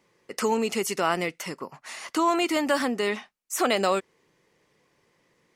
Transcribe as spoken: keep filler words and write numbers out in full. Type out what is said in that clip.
도움이 되지도 않을 테고 도움이 된다 한들 손에 넣을